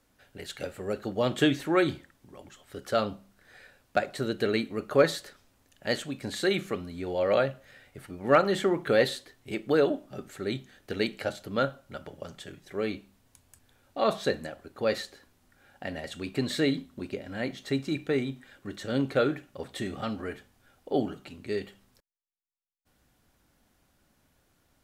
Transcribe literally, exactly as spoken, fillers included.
Let's go for record one, two, three. Rolls off the tongue. Back to the delete request. As we can see from the U R I, if we run this request, it will, hopefully, delete customer number one, two, three. I'll send that request. And as we can see, we get an H T T P return code of two hundred. All looking good.